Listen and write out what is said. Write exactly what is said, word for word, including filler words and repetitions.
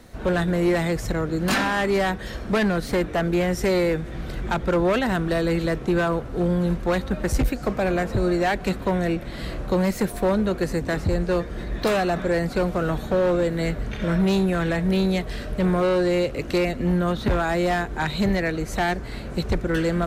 Con las medidas extraordinarias, bueno, se, también se aprobó la Asamblea Legislativa un impuesto específico para la seguridad, que es con el con ese fondo que se está haciendo toda la prevención con los jóvenes, los niños, las niñas, de modo de que no se vaya a generalizar este problema.